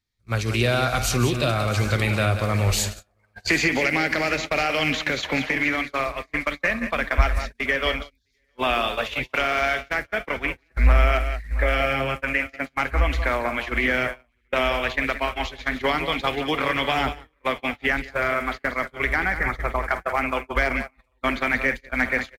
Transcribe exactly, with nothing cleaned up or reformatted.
Majoria absoluta a l'Ajuntament de Palamós. Sí, sí, volem acabar d'esperar doncs, que es confirmi doncs, el cent per cent per acabar de saber doncs, la, la xifra exacta, però avui sembla que la tendència ens marca doncs, que la majoria de la gent de Palamós i Sant Joan doncs, ha volgut renovar la confiança en Esquerra Republicana, que hem estat al capdavant del govern doncs, en, aquests, en aquests